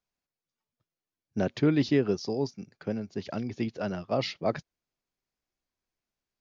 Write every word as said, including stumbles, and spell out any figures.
Natürliche Ressourcen können sich angesichts einer rasch wachsenden